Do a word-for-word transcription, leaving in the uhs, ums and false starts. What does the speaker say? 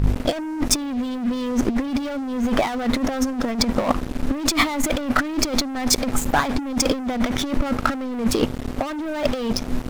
M T V Video Music Award twenty twenty-four, which has created much excitement in the K-pop community. On July eighth,